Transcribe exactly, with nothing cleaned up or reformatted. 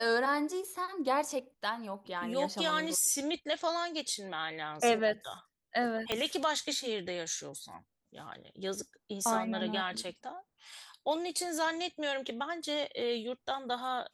Öğrenciysen gerçekten yok yani Yok yaşamanın yani, durumu. simitle falan geçinmen lazım Evet. orada. Hele Evet. ki başka şehirde yaşıyorsan. Yani yazık insanlara Aynen öyle. gerçekten. Onun için zannetmiyorum ki, bence e, yurttan daha